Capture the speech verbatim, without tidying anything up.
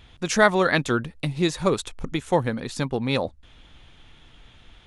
The traveler entered, and his host put before him a simple meal.